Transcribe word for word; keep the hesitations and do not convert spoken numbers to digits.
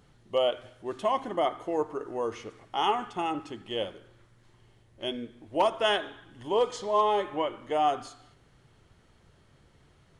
But we're talking about corporate worship, our time together. And what that looks like, what God's